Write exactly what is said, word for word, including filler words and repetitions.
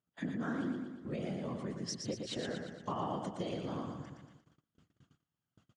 Her mind ran over this picture all the day long.